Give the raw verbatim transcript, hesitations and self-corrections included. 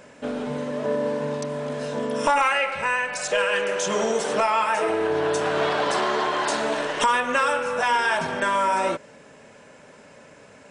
I can't stand to fly. I'm not that nice.